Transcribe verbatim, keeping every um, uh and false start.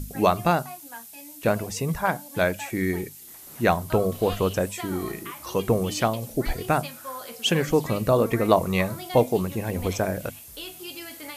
玩伴这样一种心态来去养动物，或者说再去和动物相互陪伴，甚至说可能到了这个老年，包括我们经常也会在